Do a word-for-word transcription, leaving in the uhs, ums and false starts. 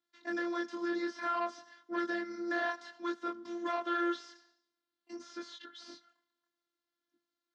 and they went to Lydia's house, where they met with the brothers and sisters.